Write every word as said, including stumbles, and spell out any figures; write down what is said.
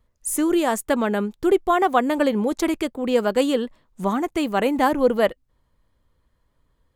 சூரிய அஸ்தமனம், துடிப்பான வண்ணங்களின் மூச்சடைக்கக்கூடிய வகையில் வானத்தை வரைந்தார் ஒருவர்.